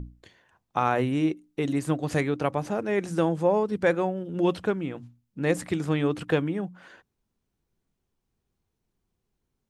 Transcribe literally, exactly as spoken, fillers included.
Aí eles não conseguem ultrapassar, né? Eles dão volta e pegam um outro caminho. Nessa que eles vão em outro caminho,